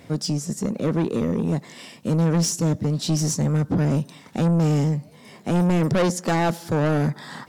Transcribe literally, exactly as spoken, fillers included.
Lord Jesus, in every area, in every step. In Jesus' name I pray. Amen. Amen. Praise God for